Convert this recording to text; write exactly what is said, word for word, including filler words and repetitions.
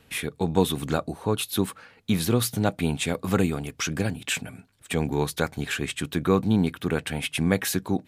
się obozów dla uchodźców i wzrost napięcia w rejonie przygranicznym. W ciągu ostatnich sześciu tygodni niektóre części Meksyku